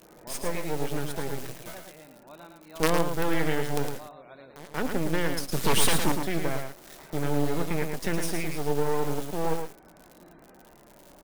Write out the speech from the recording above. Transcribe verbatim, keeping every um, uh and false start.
state where there's no state income. Where all the billionaires live. I'm convinced that there's something to that. You know, when you're looking at the Tennessees of the world and the four